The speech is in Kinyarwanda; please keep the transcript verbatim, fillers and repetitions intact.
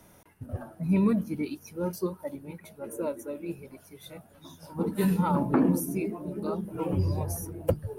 ntimugire ikibazo hari benshi bazaza biherekeje ku buryo ntawe uzigunga kuri uwo munsi